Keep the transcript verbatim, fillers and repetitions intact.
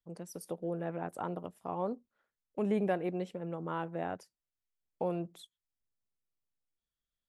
vom Testosteronlevel als andere Frauen und liegen dann eben nicht mehr im Normalwert. Und